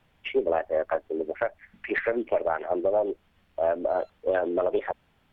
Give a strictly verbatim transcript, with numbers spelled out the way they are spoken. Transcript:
في ولايات قاسم المشا في خريطة عن عندنا ملابيخ